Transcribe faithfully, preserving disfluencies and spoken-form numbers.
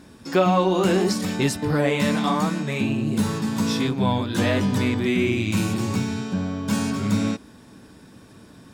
Ghost is preying on me, she won't let me be.